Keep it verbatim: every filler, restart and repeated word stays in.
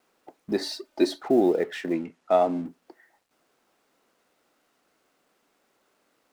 this this pool actually. Um,